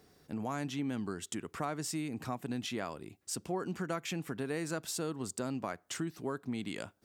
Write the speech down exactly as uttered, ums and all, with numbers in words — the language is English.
and Y and G members due to privacy and confidentiality. Support and production for today's episode was done by Truthwork Media.